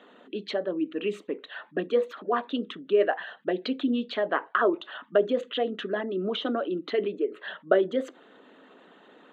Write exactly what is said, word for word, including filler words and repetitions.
each other with respect, by just working together, by taking each other out, by just trying to learn emotional intelligence, by just